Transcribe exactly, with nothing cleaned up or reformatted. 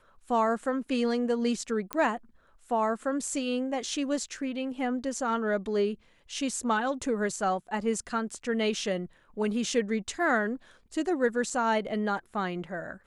Far from feeling the least regret, far from seeing that she was treating him dishonorably, she smiled to herself at his consternation when he should return to the riverside and not find her.